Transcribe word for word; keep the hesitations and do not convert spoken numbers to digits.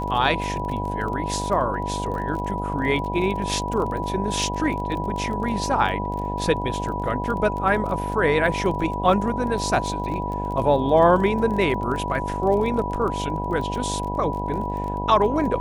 I should be very sorry, Sawyer, to create any disturbance in the street in which you reside, said Mister Gunter, but I'm afraid I shall be under the necessity of alarming the neighbors by throwing the person who has just spoken out a window.